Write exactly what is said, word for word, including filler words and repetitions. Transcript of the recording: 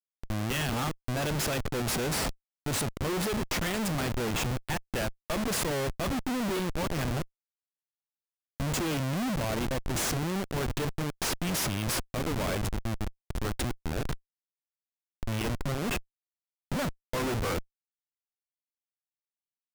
Yeah, metempsychosis, the supposed transmigration at death of the soul of a human being or animal into a new body of the same or different species, otherwise referred to as reincarnation or rebirth.